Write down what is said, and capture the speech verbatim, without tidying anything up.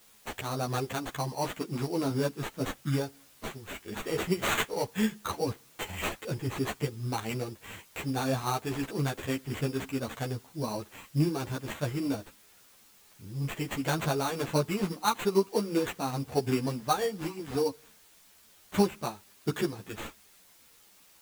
Carla, man kann es kaum ausdrücken, so unerhört ist, was ihr zustößt. Es ist so grotesk und es ist gemein und knallhart, es ist unerträglich und es geht auf keine Kuhhaut. Niemand hat es verhindert. Nun steht sie ganz alleine vor diesem absolut unlösbaren Problem und weil sie so furchtbar bekümmert ist,